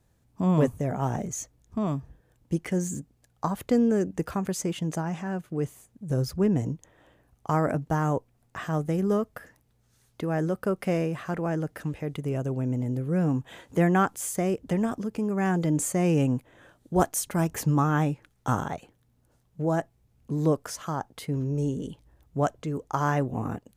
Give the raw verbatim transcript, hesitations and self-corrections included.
hmm. with their eyes. Hmm. Because often the, the conversations I have with those women are about how they look. Do I look okay? How do I look compared to the other women in the room? They're not say they're not looking around and saying, what strikes my eye? What looks hot to me? What do I want?